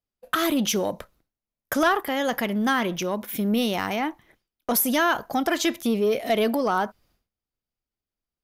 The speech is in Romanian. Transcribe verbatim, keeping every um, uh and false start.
are job. Clar că ăla care n-are job, femeia aia, o să ia contraceptive regulat,